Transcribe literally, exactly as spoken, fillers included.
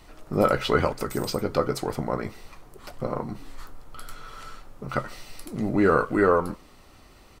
And that actually helped. That gave us like a ducat's worth of money. Um, okay. We are, we are